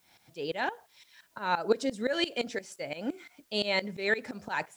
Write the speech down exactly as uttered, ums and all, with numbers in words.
data, uh, which is really interesting and very complex.